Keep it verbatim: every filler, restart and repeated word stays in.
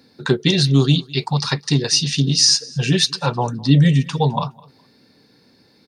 que Pillsbury ait contracté la syphilis juste avant le début du tournoi.